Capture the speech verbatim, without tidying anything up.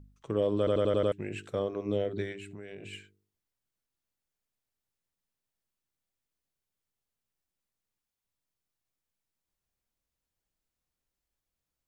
Kurallar değişmiş, kanunlar değişmiş.